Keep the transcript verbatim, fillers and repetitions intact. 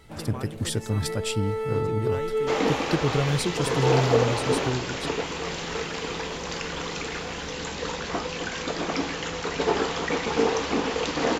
Vlastně teď už se to nestačí uh, udělat. Ty, ty potraviny jsou často zvolené.